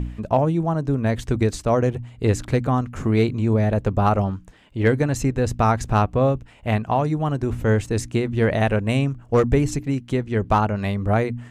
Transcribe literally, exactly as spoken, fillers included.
And all you want to do next to get started is click on create new ad at the bottom. You're going to see this box pop up, and all you want to do first is give your ad a name, or basically give your bot a name, right?